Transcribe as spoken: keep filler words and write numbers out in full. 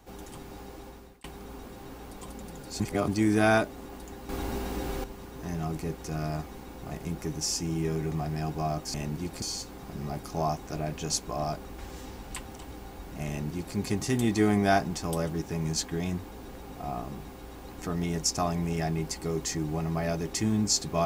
So I'll do that, and I'll get uh, my Ink of the C E O to my mailbox, and you can and my cloth that I just bought, and you can continue doing that until everything is green. Um, for me, it's telling me I need to go to one of my other tunes to buy